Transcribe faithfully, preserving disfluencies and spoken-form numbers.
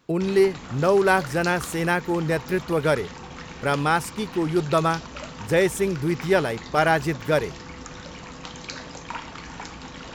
उनले नौ लाखजना सेनाको नेतृत्व गरे र मास्कीको युद्धमा जयसिंह द्वितीयलाई पराजित गरे।